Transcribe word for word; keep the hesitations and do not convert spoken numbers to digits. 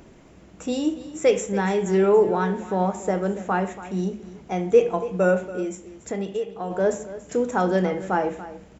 T six nine zero one four seven five P and date of birth is twenty eight August two thousand and five